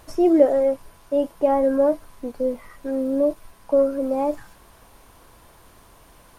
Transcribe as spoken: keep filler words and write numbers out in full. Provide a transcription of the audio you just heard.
Possible euh, également de méconnaître